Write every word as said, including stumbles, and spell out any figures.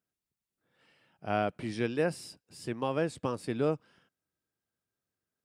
Euh, puis je laisse ces mauvaises pensées-là